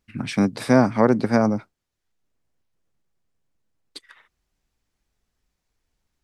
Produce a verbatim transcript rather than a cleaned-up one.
عشان الدفاع، حوار الدفاع ده.